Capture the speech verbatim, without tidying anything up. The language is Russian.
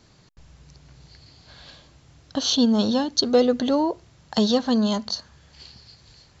афина я тебя люблю а ева нет